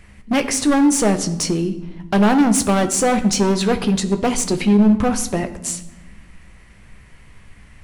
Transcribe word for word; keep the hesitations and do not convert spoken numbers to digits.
Next to uncertainty, an uninspired certainty is wrecking to the best of human prospects.